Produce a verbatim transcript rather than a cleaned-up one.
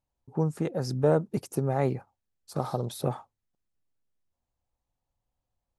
يكون في أسباب اجتماعية. صح ولا مش صح؟